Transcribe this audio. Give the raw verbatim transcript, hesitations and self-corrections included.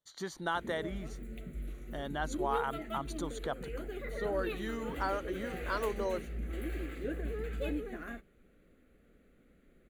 It's just not that easy, and that's why I'm I'm still skeptical. So are you? I, are you? I don't know if.